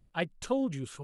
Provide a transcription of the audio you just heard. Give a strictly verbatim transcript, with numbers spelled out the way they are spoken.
I told you so.